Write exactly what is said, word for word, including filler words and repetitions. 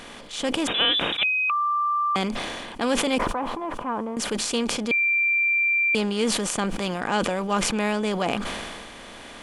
shook his head, and with an expression of countenance which seemed to be amused with something or other, walked merrily away.